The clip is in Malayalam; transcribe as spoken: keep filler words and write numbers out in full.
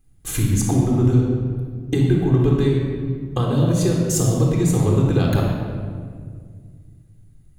ഫീസ് കൂടുന്നത് എന്റെ കുടുംബത്തെ അനാവശ്യ സാമ്പത്തിക സമ്മർദ്ദത്തിലാക്കാം.